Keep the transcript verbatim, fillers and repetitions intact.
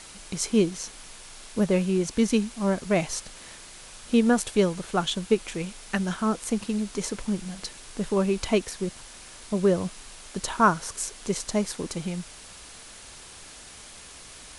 is his, whether he is busy or at rest. He must feel the flush of victory and the heart-sinking of disappointment before he takes with a will the tasks distasteful to him.